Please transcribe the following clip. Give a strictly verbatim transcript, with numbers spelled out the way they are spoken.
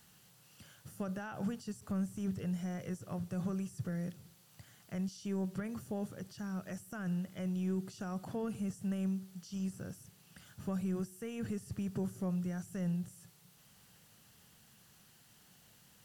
For that which is conceived in her is of the Holy Spirit. And she will bring forth a child, a son, and you shall call his name Jesus, for he will save his people from their sins.